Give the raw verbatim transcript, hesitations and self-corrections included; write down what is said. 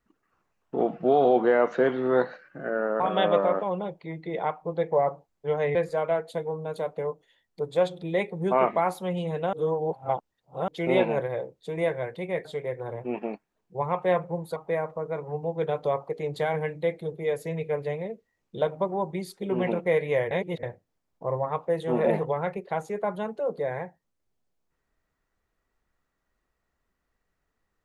तो वो हो गया फिर। हाँ मैं बताता अ, हूँ ना, क्योंकि आपको देखो, आप जो है ये ज्यादा अच्छा घूमना चाहते हो, तो जस्ट लेक व्यू के हाँ। पास में ही है ना जो वो, हाँ, हम्म हम्म चिड़ियाघर है। चिड़ियाघर, ठीक है, चिड़ियाघर है। हम्म हम्म वहां पे आप घूम सकते हैं। आप अगर घूमोगे ना तो आपके तीन चार घंटे क्योंकि ऐसे ही निकल जाएंगे। लगभग वो बीस किलोमीटर हम्म का एरिया है, ठीक है। और वहां पे जो हम्म है, हम्म। वहां की खासियत आप जानते हो क्या है?